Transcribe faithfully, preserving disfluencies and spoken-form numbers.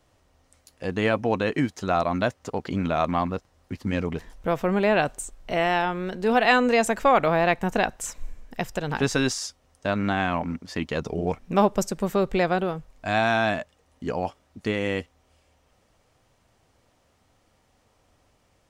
Det är både utlärandet och inlärandet lite mer roligt. Bra formulerat. Du har en resa kvar då, har jag räknat rätt? Efter den här. Precis. Den är om cirka ett år. Vad hoppas du på att få uppleva då? Eh, ja, det...